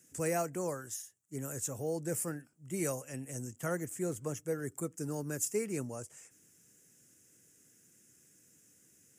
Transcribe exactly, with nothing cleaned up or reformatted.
play outdoors. You know, it's a whole different deal, and, and the Target Field's much better equipped than Old Met Stadium was.